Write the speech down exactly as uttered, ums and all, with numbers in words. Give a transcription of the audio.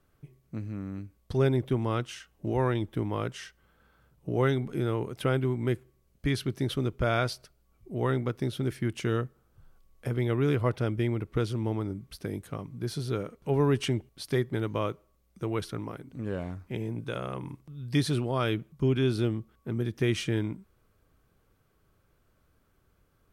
mm-hmm. planning too much, worrying too much, worrying, you know, trying to make peace with things from the past, worrying about things from the future, having a really hard time being with the present moment and staying calm. This is a overreaching statement about the Western mind. Yeah. And um, this is why Buddhism and meditation